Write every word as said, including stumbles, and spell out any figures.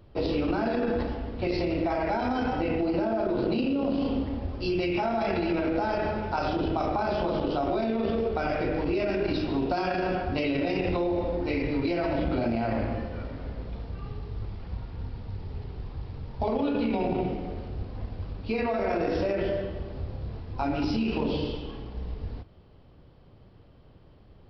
profesional que se encargaba de cuidar a los niños y dejaba en libertad a sus papás o a sus abuelos para que pudieran disfrutar del evento del que hubiéramos planeado. Por último, quiero agradecer a mis hijos